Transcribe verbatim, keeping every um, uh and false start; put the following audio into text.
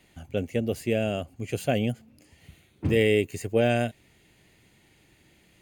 planteando hacía muchos años, de que se pueda